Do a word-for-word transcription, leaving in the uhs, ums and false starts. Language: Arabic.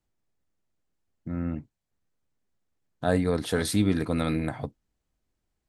امم. ايوه الشراشيبي اللي كنا بنحط.